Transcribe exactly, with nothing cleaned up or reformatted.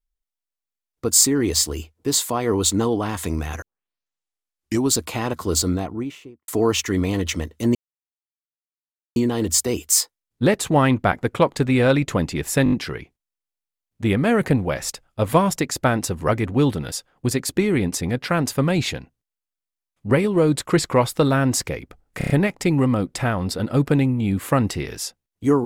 But seriously, this fire was no laughing matter. It was a cataclysm that reshaped forestry management in the United States. Let's wind back the clock to the early twentieth century. The American West, a vast expanse of rugged wilderness, was experiencing a transformation. Railroads crisscrossed the landscape, connecting remote towns and opening new frontiers. You're